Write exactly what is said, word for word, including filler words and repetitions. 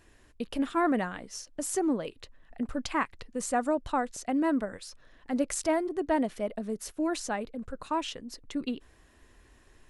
It can harmonize, assimilate, and protect the several parts and members, and extend the benefit of its foresight and precautions to each.